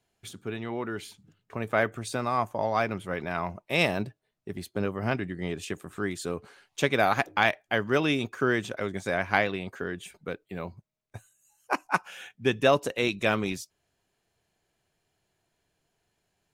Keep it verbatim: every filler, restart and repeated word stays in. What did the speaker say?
to put in your orders. twenty-five percent off all items right now. And if you spend over one hundred, you're going to get a ship for free. So check it out. I, I, I really encourage, I was going to say I highly encourage, but you know, the Delta eight gummies.